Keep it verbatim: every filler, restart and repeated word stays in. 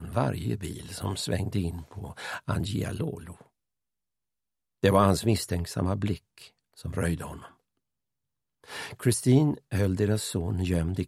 varje bil som svängde in på Angialolo. Det var hans misstänksamma blick som röjde honom. Christine höll deras son gömd i